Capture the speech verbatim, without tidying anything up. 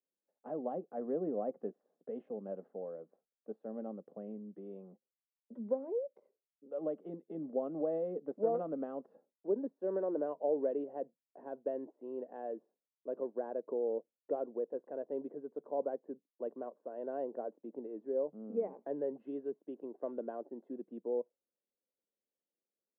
I like, I really like this spatial metaphor of the Sermon on the Plain being right. Like in, in one way, the Sermon well, on the Mount. Wouldn't the Sermon on the Mount already had have been seen as like a radical God with us kind of thing, because it's a callback to like Mount Sinai and God speaking to Israel. Mm. Yeah. And then Jesus speaking from the mountain to the people.